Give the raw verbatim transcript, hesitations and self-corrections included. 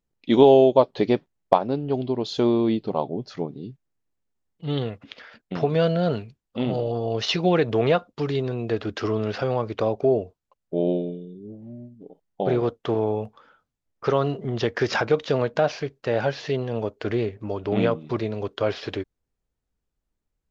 이거가 되게 많은 용도로 쓰이더라고, 드론이. 음, 음, 보면은, 음, 어, 시골에 농약 뿌리는데도 드론을 사용하기도 하고, 오, 어, 그리고 또 그런 이제 그 자격증을 땄을 때 할 수 있는 것들이 뭐 농약 음, 뿌리는 것도 할 수도 있고,